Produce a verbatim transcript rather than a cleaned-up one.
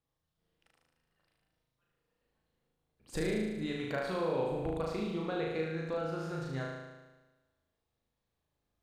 Sí, y en mi caso fue un poco así, yo me alejé de todas esas enseñanzas